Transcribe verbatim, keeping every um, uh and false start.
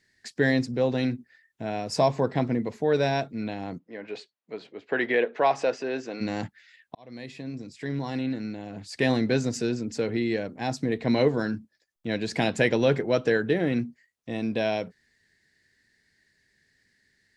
experience building a software company before that, and uh, you know, just was was pretty good at processes and uh, automations and streamlining and uh, scaling businesses. And so he uh, asked me to come over and, you know, just kind of take a look at what they're doing. And uh,